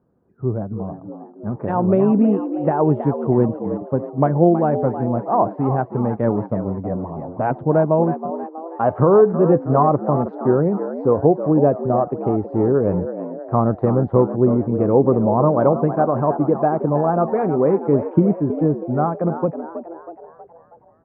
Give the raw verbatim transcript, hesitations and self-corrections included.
who had mom. Okay. Now, maybe that was just coincidence, but my whole life I've been like, oh, so you have to make out with someone to get mom. That's what I've always thought. I've heard that it's not a fun experience, so hopefully that's not the case here. And Connor Timmins, hopefully you can get over the mono. I don't think that'll help you get back in the lineup anyway, because Keith is just not going to put